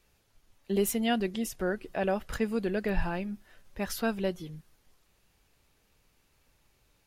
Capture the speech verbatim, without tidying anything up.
Les seigneurs de Gisburg, alors prévôts de Logelheim, perçoivent la dîme.